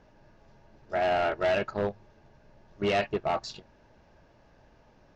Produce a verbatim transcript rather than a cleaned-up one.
ra radical reactive oxygen.